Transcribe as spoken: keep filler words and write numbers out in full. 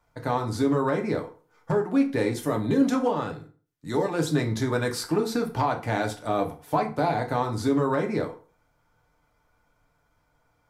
On Zoomer Radio, heard weekdays from noon to one. You're listening to an exclusive podcast of Fight Back on Zoomer Radio.